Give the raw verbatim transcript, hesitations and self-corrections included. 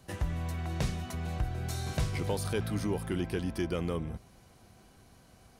Je penserai toujours que les qualités d'un homme